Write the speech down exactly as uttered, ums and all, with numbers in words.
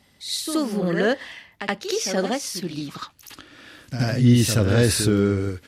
Sauvons-le. À qui s'adresse ce livre ? Il s'adresse euh,